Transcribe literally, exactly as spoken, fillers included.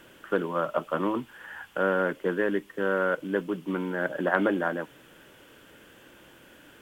يكفلها القانون. كذلك لابد من العمل على